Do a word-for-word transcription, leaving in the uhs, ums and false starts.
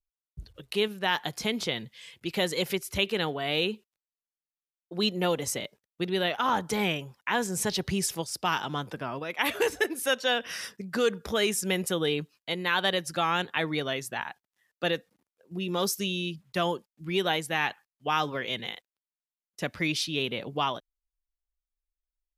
give that attention, because if it's taken away, we'd notice it. We'd be like, oh, dang, I was in such a peaceful spot a month ago. Like, I was in such a good place mentally. And now that it's gone, I realize that. But it, we mostly don't realize that while we're in it, to appreciate it while